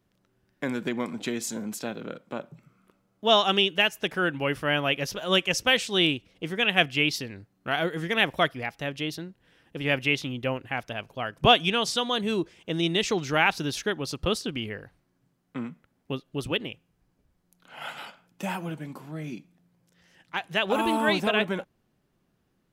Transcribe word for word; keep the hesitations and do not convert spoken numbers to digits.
And that they went with Jason instead of it, but... Well, I mean, that's the current boyfriend. Like, like especially if you're going to have Jason, right? If you're going to have Clark, you have to have Jason. If you have Jason, you don't have to have Clark. But, you know, someone who, in the initial drafts of the script, was supposed to be here mm. was was Whitney. That would have been great. I, that would have oh, been great, but I... Been...